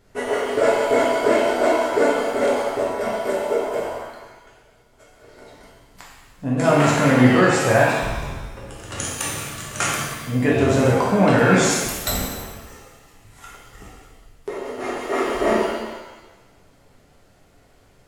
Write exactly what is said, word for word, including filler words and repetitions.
And now I'm just going to reverse that and get those other corners.